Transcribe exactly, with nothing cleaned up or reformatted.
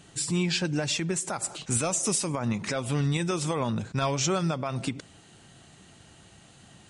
korzystniejsze dla siebie stawki. Zastosowanie klauzul niedozwolonych nałożyłem na banki